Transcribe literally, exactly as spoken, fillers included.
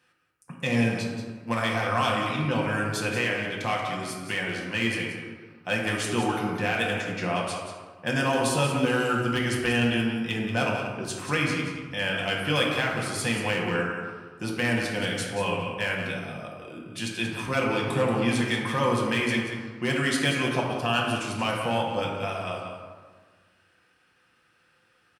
And when I had her on, I emailed her and said, hey, I need to talk to you. This band is amazing. I think they were still working data entry jobs. And then all of a sudden, they're the biggest band in, in metal. It's crazy. And I feel like Capra's the same way, where this band is going to explode. And uh, just incredible, incredible music. And Crow is amazing. We had to reschedule a couple times, which was my fault, but uh,